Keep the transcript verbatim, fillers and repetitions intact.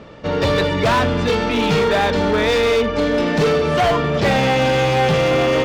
It's got to be that way. It's okay.